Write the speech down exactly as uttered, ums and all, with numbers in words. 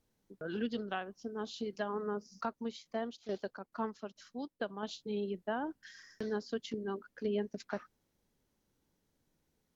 Людям нравится наша еда. У нас, как мы считаем, что это как comfort food, домашняя еда. У нас очень много клиентов,